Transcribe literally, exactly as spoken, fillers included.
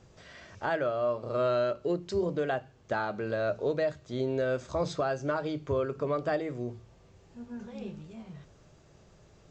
Alors, euh, autour de la table, Aubertine, Françoise, Marie, Paul, comment allez-vous? Très bien.